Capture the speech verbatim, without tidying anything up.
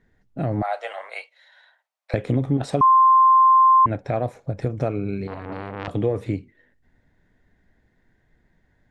أو معادنهم إيه. لكن ممكن ما يحصلش إنك تعرفه، هتفضل يعني مخدوع فيه.